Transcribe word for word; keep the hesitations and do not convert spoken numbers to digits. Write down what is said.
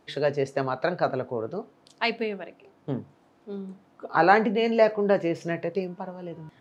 చేస్తే మాత్రం కదలకూడదు అయిపోయే వరకు. అలాంటిది ఏం లేకుండా చేసినట్టయితే ఏం పర్వాలేదు.